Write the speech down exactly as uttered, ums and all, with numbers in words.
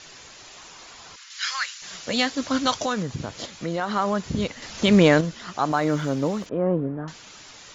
Приятно познакомиться. Меня зовут Семен, а мою жену Ирина.